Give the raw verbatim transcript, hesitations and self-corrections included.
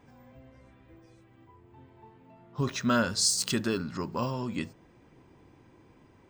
حکم است که دلربای